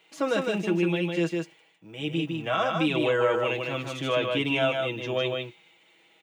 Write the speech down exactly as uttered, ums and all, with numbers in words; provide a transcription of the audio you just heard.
some of the things that we might just maybe not be aware of when it comes to uh, getting out and enjoying